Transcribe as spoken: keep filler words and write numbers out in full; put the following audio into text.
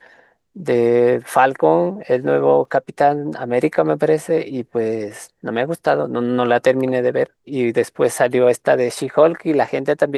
de Falcon, el nuevo Capitán América, me parece, y pues no me ha gustado, no, no la terminé de ver. Y después salió esta de She-Hulk y la gente también